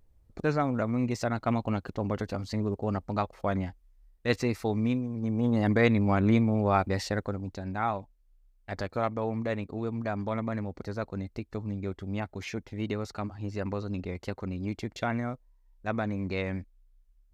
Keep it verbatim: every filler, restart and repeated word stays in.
poteza muda mwingi sana kama kuna kitu ambacho cha msingi ulikuwa unapanga kufanya. Let's say for mimi mimi ambaye ni mwalimu wa biashara kwenye mitandao, natakiwa labda huo muda ni uwe muda ambao labda nimepoteza kwenye TikTok ningeutumia kushoot videos kama hizi ambazo ningewekea kwenye YouTube channel. Labda ninge